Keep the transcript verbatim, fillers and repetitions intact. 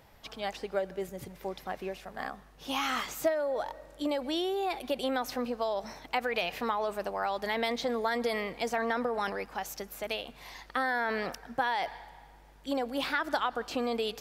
Can you actually grow the business in four to five years from now? Yeah, so, you know, we get emails from people every day from all over the world, and I mentioned London is our number one requested city. Um, but, you know, we have the opportunity